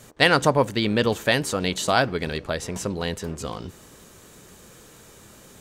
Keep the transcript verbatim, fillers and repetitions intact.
Then on top of the middle fence on each side, we're going to be placing some lanterns on.